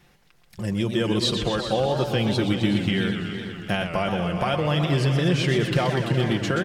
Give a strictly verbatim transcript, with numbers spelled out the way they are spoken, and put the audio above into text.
And you'll be able to support all the things that we do here at Bible Line. Bible Line is a ministry of Calvary Community Church.